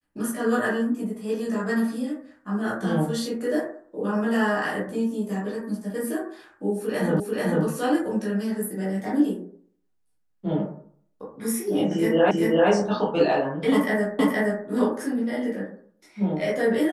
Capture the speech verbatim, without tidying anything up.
ماسكه الورقه اللي انت اديتها لي وتعبانه فيها، عماله اقطعها في اه. وشك كده، وعماله اديكي تعبيرات مستفزه، وفي الاخر اه. وفي الاخر بصالك قمت رميها في الزباله. هتعملي ايه؟ مم. بصي يعني انت بجد بجد. عايزه تاخد بالقلم، قله صح؟ ادب، قله ادب، اقسم بالله قله ادب. مم. آه طيب ايه